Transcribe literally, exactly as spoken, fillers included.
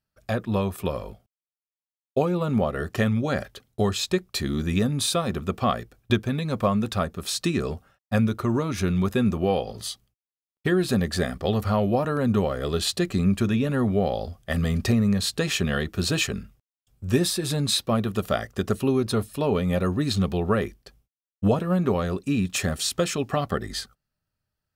At low flow. Oil and water can wet or stick to the inside of the pipe depending upon the type of steel and the corrosion within the walls. Here is an example of how water and oil is sticking to the inner wall and maintaining a stationary position. This is in spite of the fact that the fluids are flowing at a reasonable rate. Water and oil each have special properties.